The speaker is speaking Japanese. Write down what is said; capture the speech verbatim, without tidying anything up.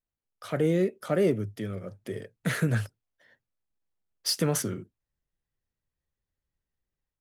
カレーカレー部っていうのがあって、なん知ってます？